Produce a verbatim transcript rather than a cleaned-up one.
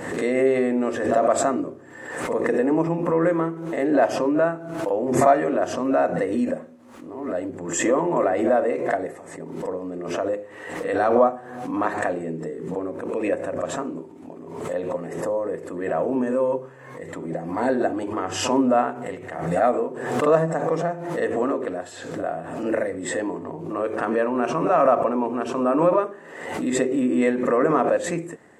¿Qué nos está pasando? Pues que tenemos un problema en la sonda o un fallo en la sonda de ida, ¿no? La impulsión o la ida de calefacción, por donde nos sale el agua más caliente. Bueno, ¿qué podía estar pasando? Bueno, el conector estuviera húmedo, estuviera mal la misma sonda, el cableado. Todas estas cosas es bueno que las, las revisemos, ¿no? No es cambiar una sonda, ahora ponemos una sonda nueva y, se, y, y el problema persiste.